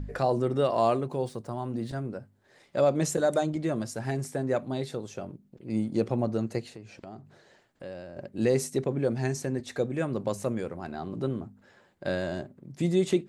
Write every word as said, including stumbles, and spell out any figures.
Kaldırdığı ağırlık olsa tamam diyeceğim de. Ya bak mesela ben gidiyorum mesela handstand yapmaya çalışıyorum. Yapamadığım tek şey şu an. Ee, L sit yapabiliyorum. Handstand'e çıkabiliyorum da basamıyorum hani anladın mı? Ee, videoyu çek